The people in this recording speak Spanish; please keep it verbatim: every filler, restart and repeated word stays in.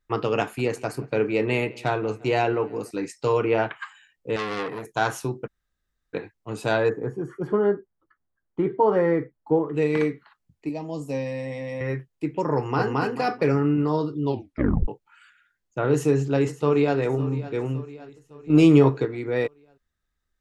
cinematografía está súper bien hecha, los diálogos, la historia, eh, está súper. O sea, es, es, es un tipo de, co- de, digamos, de tipo romántica, pero no, no, ¿sabes? Es la historia de un, de un niño que vive